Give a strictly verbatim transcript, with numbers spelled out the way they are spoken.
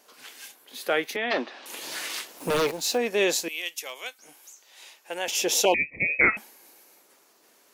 stay tuned. Now you can see there's the edge of it, and that's just solid.